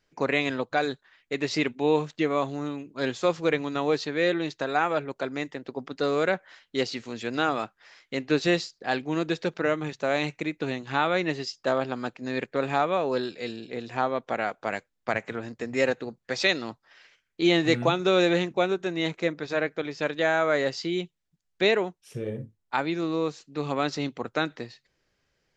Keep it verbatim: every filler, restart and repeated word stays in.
corrían en local. Es decir, vos llevabas un- el software en una U S B, lo instalabas localmente en tu computadora y así funcionaba. Entonces, algunos de estos programas estaban escritos en Java y necesitabas la máquina virtual Java o el, el- el Java para, para, para que los entendiera tu P C, ¿no? Y de Mm, cuando, de vez en cuando tenías que empezar a actualizar Java y así, pero sí. ha habido dos, dos avances importantes.